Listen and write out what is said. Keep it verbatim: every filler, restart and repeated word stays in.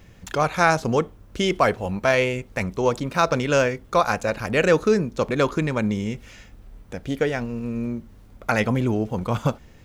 ก็ถ้าสมมติพี่ปล่อยผมไปแต่งตัวกินข้าวตอนนี้เลยก็อาจจะถ่ายได้เร็วขึ้นจบได้เร็วขึ้นในวันนี้แต่พี่ก็ยังอะไรก็ไม่รู้ผมก็